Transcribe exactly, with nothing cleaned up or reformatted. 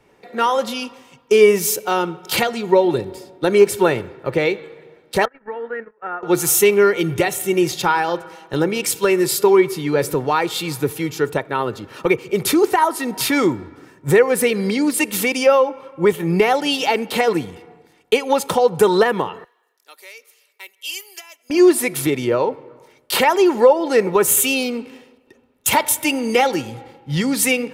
Technology is um, Kelly Rowland. Let me explain, okay? Kelly Rowland uh, was a singer in Destiny's Child, and let me explain this story to you as to why she's the future of technology. Okay, in two thousand two, there was a music video with Nelly and Kelly. It was called Dilemma, okay? And in that music video, Kelly Rowland was seen texting Nelly using